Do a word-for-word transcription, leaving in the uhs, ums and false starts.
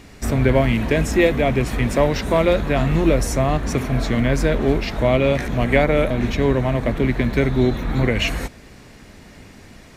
Este undeva o intenție de a desființa o școală, de a nu lăsa să funcționeze o școală maghiară, Liceul Romano-Catolic în Târgu Mureș.